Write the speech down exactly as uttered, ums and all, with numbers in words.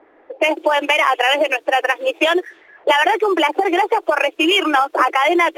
ustedes pueden ver a través de nuestra transmisión. La verdad que un placer, gracias por recibirnos a Cadena